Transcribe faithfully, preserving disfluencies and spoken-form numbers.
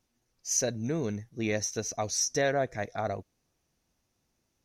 Sed nun li estas aŭstera kaj araŭ.